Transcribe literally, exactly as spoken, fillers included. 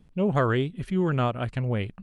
No hurry. If you are not, I can wait.